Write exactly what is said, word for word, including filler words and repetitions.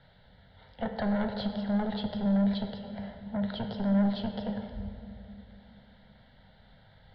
Это мультики, мультики, мультики, мультики, мультики.